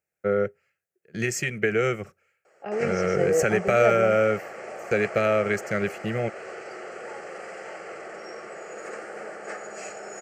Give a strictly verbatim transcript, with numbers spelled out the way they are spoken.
euh, laisser une belle œuvre, ah oui, euh, ça n'allait pas, ça n'allait pas rester indéfiniment.